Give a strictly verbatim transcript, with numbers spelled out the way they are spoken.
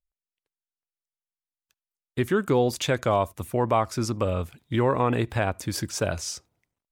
If your goals check off the four boxes above, you're on a path to success.